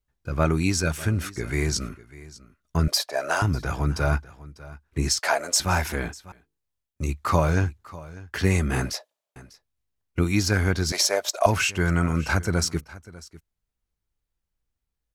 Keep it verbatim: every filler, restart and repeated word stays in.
Da war Luisa fünf gewesen, und der Name darunter ließ keinen Zweifel. Nicole Clement. Luisa hörte sich selbst aufstöhnen und hatte das Gefühl,